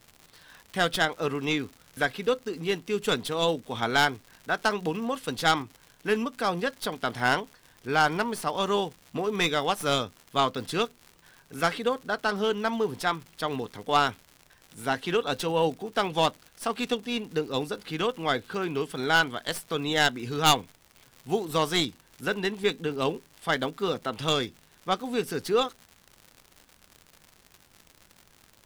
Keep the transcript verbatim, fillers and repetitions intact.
Theo trang Euronews, giá khí đốt tự nhiên tiêu chuẩn châu Âu của Hà Lan đã tăng bốn mươi mốt phần trăm lên mức cao nhất trong tám tháng là năm mươi sáu euro mỗi megawatt-giờ vào tuần trước. Giá khí đốt đã tăng hơn năm mươi phần trăm trong một tháng qua. Giá khí đốt ở châu Âu cũng tăng vọt sau khi thông tin đường ống dẫn khí đốt ngoài khơi nối Phần Lan và Estonia bị hư hỏng. Vụ rò rỉ dẫn đến việc đường ống phải đóng cửa tạm thời và công việc sửa chữa